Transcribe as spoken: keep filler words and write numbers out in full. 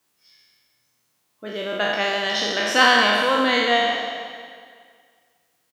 Hogy ebbe be kellene esetleg szállni a Forma egybe.